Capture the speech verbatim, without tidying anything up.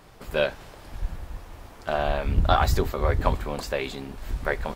the um, I still felt very comfortable on stage and very comfortable